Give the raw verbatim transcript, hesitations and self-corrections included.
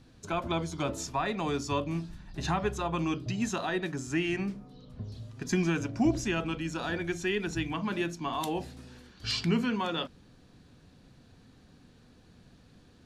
Es gab, glaube ich, sogar zwei neue Sorten. Ich habe jetzt aber nur diese eine gesehen. Beziehungsweise Pupsi hat nur diese eine gesehen. Deswegen machen wir die jetzt mal auf. Schnüffeln mal da.